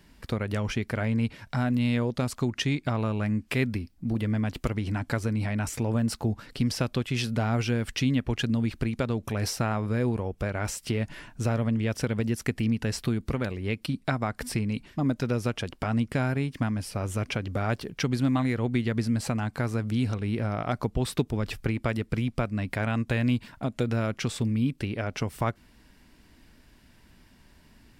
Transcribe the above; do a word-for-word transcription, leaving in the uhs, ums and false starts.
ktoré ďalšie krajiny a nie je otázkou či, ale len kedy budeme mať prvých nakazených aj na Slovensku. Kým sa totiž zdá, že v Číne počet nových prípadov klesá, v Európe rastie. Zároveň viaceré vedecké týmy testujú prvé lieky a vakcíny. Máme teda začať panikáriť, máme sa začať báť, čo by sme mali robiť, aby sme sa nákaze vyhli a ako postupovať v prípade prípadnej karantény a teda čo sú mýty a čo fakt.